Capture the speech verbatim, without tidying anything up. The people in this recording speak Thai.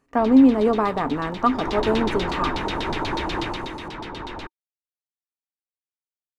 เราไม่มีนโยบายแบบนั้น ต้องขอโทษด้วยจริง ๆ ค่ะ